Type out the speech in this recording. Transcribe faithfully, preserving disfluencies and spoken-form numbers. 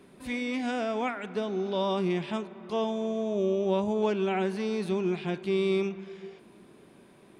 فيها وعد الله حقا وهو العزيز الحكيم.